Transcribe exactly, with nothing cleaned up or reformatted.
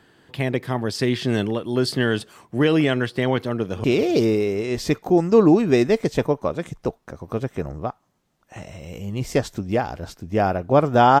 candid conversation and let listeners really understand what's under the hood. E secondo lui vede che c'è qualcosa che tocca, qualcosa che non va. E inizia a studiare, a studiare, a guardare.